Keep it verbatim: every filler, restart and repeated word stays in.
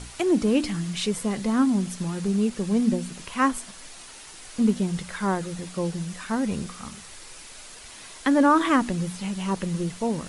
In the daytime she sat down once more beneath the windows of the castle, and began to card with her golden carding comb. And then all happened as it had happened before.